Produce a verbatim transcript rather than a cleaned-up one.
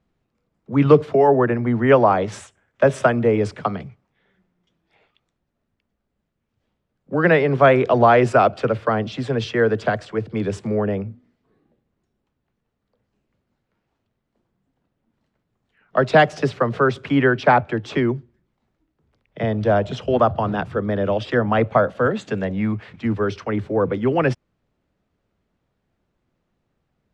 we look forward and we realize that Sunday is coming. We're going to invite Eliza up to the front. She's going to share the text with me this morning. Our text is from First Peter chapter two. And uh, just hold up on that for a minute. I'll share my part first, and then you do verse twenty-four. But you'll want to